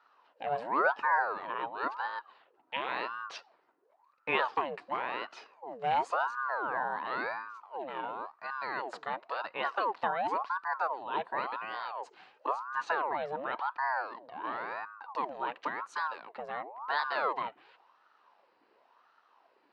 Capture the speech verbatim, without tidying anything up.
It was really cool, and I loved it. And you think what? This is movies, you know, and they're unscripted. You think the reason people didn't like Raymond Reigns was the same reason Rebel Girl didn't like John Cena, because I know that